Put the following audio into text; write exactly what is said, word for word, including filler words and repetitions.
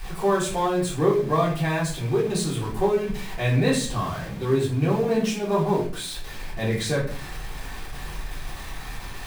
The correspondents wrote the broadcast and witnesses recorded, and this time there is no mention of a hoax, and except